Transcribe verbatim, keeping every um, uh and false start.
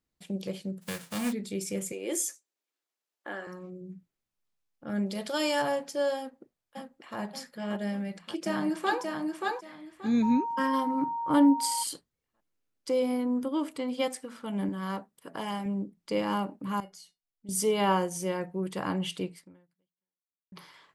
öffentlichen Prüfung, die G C S Es. Ähm, und der drei Jahre alte hat gerade mit Kita angefangen. Kita angefangen. Mhm. Ähm, und den Beruf, den ich jetzt gefunden habe, ähm, der hat sehr, sehr gute Anstiegsmöglichkeiten.